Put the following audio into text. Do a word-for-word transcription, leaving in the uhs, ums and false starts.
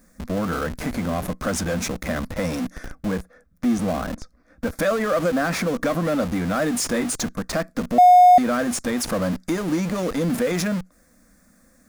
border and kicking off a presidential campaign with these lines. The failure of the national government of the United States to protect the border of the United States from an illegal invasion